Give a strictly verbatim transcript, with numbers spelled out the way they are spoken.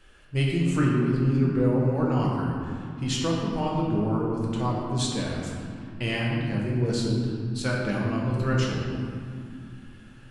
Making free with neither bell nor knocker, he struck upon the door with the top of his staff, and, having listened, sat down on the threshold.